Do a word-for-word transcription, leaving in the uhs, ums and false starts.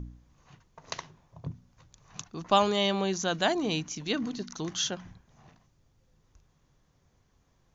выполняемые задания и тебе будет лучше.